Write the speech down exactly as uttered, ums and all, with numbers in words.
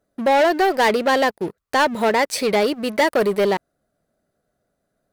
ବଳଦ ଗାଡ଼ିବାଲାକୁ ତା ଭଡ଼ା ଛିଡ଼ାଇ ବିଦା କରିଦେଲା ।